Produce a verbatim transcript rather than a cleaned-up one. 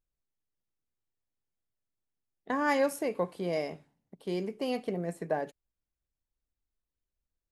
Ah, eu sei qual que é. Aqui, ele tem aqui na minha cidade.